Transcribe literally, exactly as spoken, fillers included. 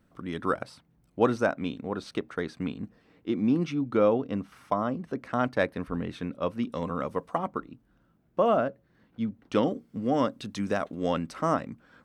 property address. What does that mean? What does skip trace mean? It means you go and find the contact information of the owner of a property, but you don't want to do that one time.